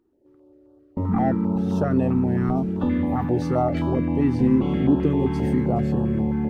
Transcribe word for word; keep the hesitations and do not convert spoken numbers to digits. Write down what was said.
ak channel moi apres ça ou peser bouton notification